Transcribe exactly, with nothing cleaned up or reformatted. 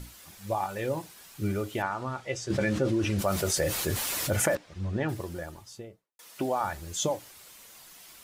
Valeo, lui lo chiama S trentadue cinquantasette. Perfetto, non è un problema. Se tu hai nel software